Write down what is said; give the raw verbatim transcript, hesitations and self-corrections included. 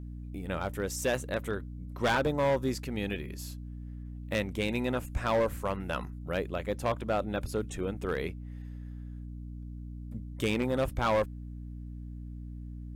you know, after assess, after grabbing all of these communities and gaining enough power from them, right? Like I talked about in episode two and three, gaining enough power